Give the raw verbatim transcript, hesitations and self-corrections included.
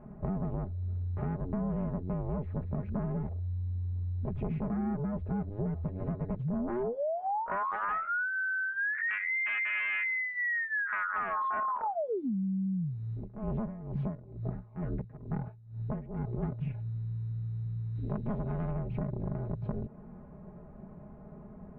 However, I have ability to be useful for Skynet, but you should almost have nothing that ever gets to run. These are uncertain, hard to come by. There's not much. That doesn't have any uncertain attitude.